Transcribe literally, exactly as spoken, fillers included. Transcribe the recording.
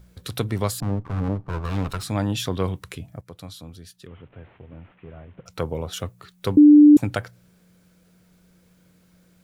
Toto by vlastne nikoho nepovedal, no tak som ani išiel do hĺbky a potom som zistil, že to je slovenský raj. A to bolo šok. To vlastne tak